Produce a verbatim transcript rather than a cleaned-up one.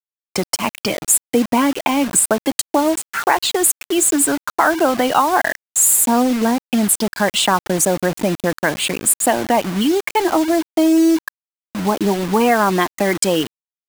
detectives. They bag eggs like the twelve precious pieces of cargo they are. So let Instacart shoppers overthink your groceries so that you can overthink what you'll wear on that third date.